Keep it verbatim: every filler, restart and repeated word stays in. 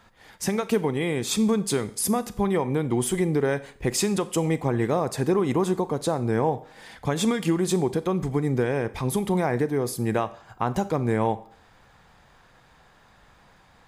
생각해보니 신분증, 스마트폰이 없는 노숙인들의 백신 접종 및 관리가 제대로 이루어질 것 같지 않네요. 관심을 기울이지 못했던 부분인데 방송 통해 알게 되었습니다. 안타깝네요.